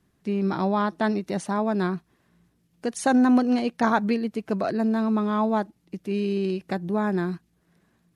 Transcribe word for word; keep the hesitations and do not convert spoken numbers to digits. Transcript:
ti maawatan iti asawa na. Kat saan naman nga ikabil iti kabalan ng mangawat iti kadwa na.